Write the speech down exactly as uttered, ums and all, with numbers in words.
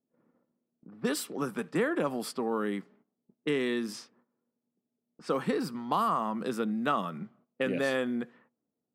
This, the Daredevil story is, so his mom is a nun, and yes. then